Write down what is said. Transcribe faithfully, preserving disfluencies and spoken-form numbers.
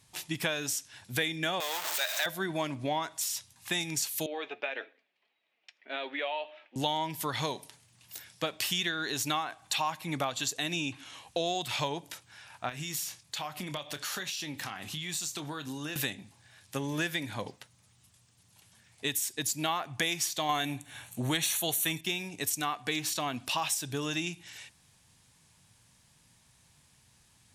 because they know that everyone wants things for the better. Uh, we all long for hope. But Peter is not talking about just any old hope. Uh, he's talking about the Christian kind. He uses the word living, the living hope. It's, it's not based on wishful thinking. It's not based on possibility.